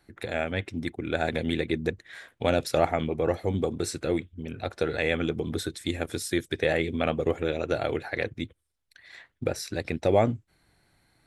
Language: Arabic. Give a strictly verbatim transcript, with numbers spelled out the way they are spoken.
الأماكن دي كلها جميلة جدا. وأنا بصراحة لما بروحهم بنبسط قوي، من أكتر الأيام اللي بنبسط فيها في الصيف بتاعي لما أنا بروح الغردقة أو الحاجات دي. بس لكن طبعا